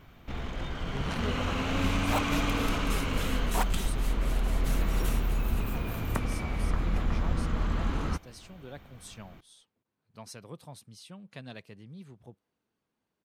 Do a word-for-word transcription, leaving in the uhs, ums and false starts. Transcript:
De la conscience. Dans cette retransmission, Canal Académie vous propose